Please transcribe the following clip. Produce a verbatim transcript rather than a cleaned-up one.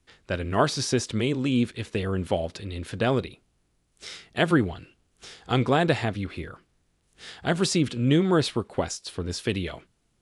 that a narcissist may leave if they are involved in infidelity. Everyone, I'm glad to have you here. I've received numerous requests for this video.